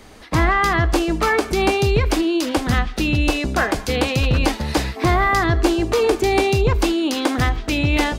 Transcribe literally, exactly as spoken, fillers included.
Happy birthday, Yafim, happy birthday. Happy birthday, Yafim, happy